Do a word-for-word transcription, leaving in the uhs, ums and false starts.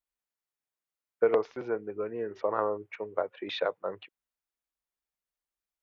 به راستی زندگانی انسان هم همچون قطره‌ای شبنم که